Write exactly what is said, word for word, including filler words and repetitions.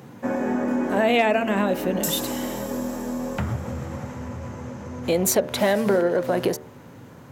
I, I don't know how I finished. In September of, I guess,